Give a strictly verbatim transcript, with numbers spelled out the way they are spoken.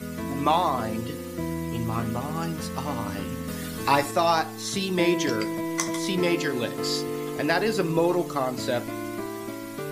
mind, in my mind's eye, I thought C major, C major licks. And that is a modal concept